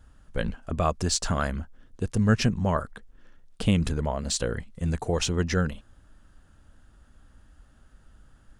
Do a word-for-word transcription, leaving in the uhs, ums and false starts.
About this time that the merchant Mark came to the monastery in the course of a journey.